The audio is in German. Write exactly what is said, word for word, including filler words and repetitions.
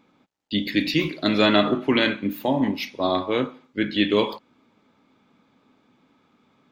Die Kritik an seiner opulenten Formensprache wird jedoch